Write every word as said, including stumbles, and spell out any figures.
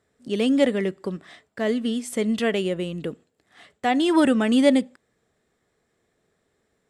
இளைஞர்களுக்கும் கல்வி சென்றடைய வேண்டும். தனி ஒரு மனிதனுக்கு